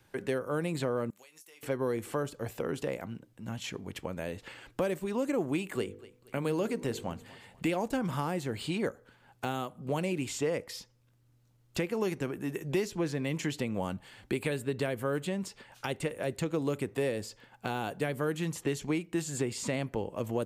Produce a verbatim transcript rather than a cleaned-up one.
Their earnings are on Wednesday, February first, or Thursday. I'm not sure which one that is. But if we look at a weekly and we look at this one, the all-time highs are here, uh, one eighty-six. Take a look at the. This was an interesting one because the divergence. I, t- I took a look at this uh, divergence this week. This is a sample of what